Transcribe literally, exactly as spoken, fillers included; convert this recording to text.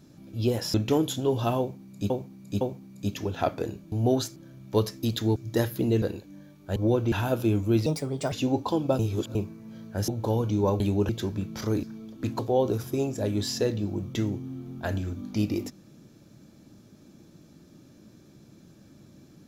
Yes, you don't know how it, how it, how it will happen. Most, but it will definitely happen. And what they have a reason to rejoice. You will come back in His name and say, God, you are you would need to be praised. Pick up all the things that you said you would do, and you did it.